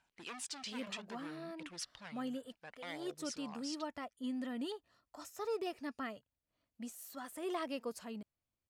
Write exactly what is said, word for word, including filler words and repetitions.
हे भगवान्! मैले एकैचोटि दुईवटा इन्द्रेणी कसरी देख्न पाएँ? विश्वासै लागेको छैन।